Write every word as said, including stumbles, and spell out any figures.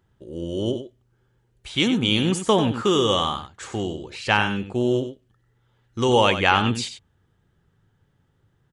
五，平明送客楚山孤，洛阳